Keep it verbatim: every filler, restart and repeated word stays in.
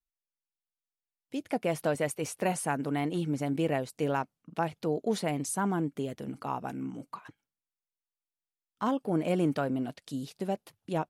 Pitkäkestoisesti stressaantuneen ihmisen vireystila vaihtuu usein saman tietyn kaavan mukaan. Alkuun elintoiminnot kiihtyvät ja